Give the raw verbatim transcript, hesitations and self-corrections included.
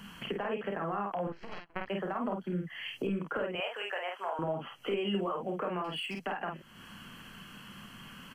je sais pas, les prétendants ont précédents, donc ils, ils me connaissent, ou ils connaissent mon, mon style ou, ou comment je suis. Pas dans